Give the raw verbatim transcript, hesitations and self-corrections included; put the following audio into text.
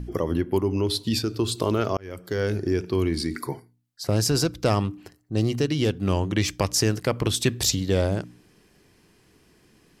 pravděpodobností se to stane a jaké je to riziko. Stále se zeptám, není tedy jedno, když pacientka prostě přijde